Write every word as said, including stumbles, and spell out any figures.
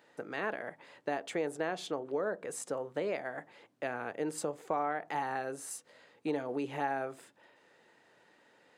Doesn't matter. That transnational work is still there uh, insofar as, you know, we have